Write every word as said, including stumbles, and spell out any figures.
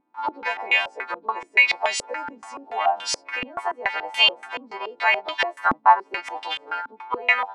Tudo da criança e do adolescente faz trinta e cinco anos. Crianças e adolescentes têm direito à educação para o seu desenvolvimento pleno,